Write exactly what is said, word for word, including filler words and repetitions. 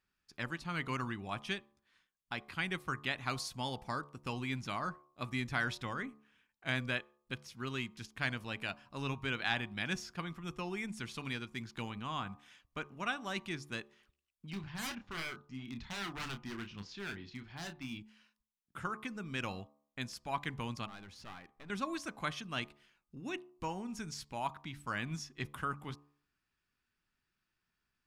Every time I go to rewatch it, I kind of forget how small a part the Tholians are of the entire story, and that that's really just kind of like a, a little bit of added menace coming from the Tholians. There's so many other things going on. But what I like is that you've had for the entire run of the original series, you've had the Kirk in the middle and Spock and Bones on either side. And there's always the question, like, would Bones and Spock be friends if Kirk was